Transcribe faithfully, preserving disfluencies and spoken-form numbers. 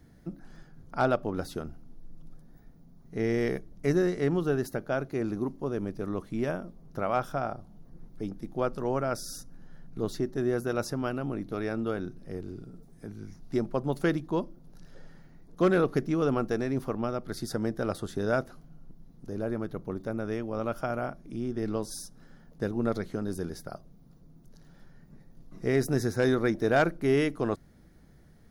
a la población. Eh, es de, hemos de destacar que el grupo de meteorología trabaja veinticuatro horas los siete días de la semana monitoreando el, el, el tiempo atmosférico con el objetivo de mantener informada precisamente a la sociedad del área metropolitana de Guadalajara y de los de algunas regiones del estado. Es necesario reiterar que con los